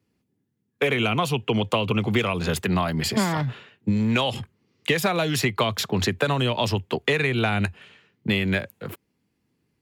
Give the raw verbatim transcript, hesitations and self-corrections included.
erillään asuttu, mutta oltu niin kuin virallisesti naimisissa. Mm. No, kesällä yhdeksänkymmentäkaksi, kun sitten on jo asuttu erillään, niin